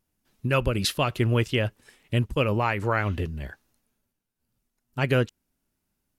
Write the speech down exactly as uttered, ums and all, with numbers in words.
nobody's fucking with you, and put a live round in there. I go,